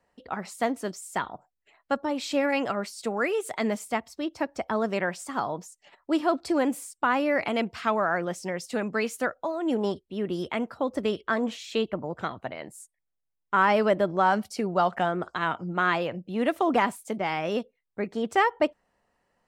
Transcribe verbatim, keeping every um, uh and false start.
our sense of self. But by sharing our stories and the steps we took to elevate ourselves, we hope to inspire and empower our listeners to embrace their own unique beauty and cultivate unshakable confidence. I would love to welcome uh, my beautiful guest today, Brigitte.